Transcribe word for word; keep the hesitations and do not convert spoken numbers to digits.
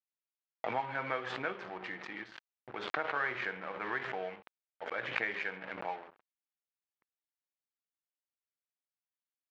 Among her most notable duties was preparation of the reform of education in Poland.